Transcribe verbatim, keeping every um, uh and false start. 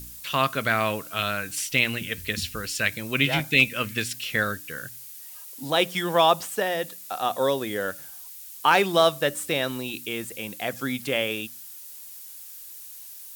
talk about uh, Stanley Ipkiss for a second. What did yeah. you think of this character? Like you, Rob, said uh, earlier, I love that Stanley is an everyday